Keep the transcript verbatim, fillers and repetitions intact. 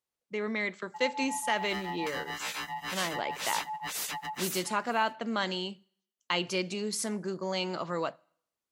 They were married for fifty-seven years, and I like that. We did talk about the money. I did do some Googling over what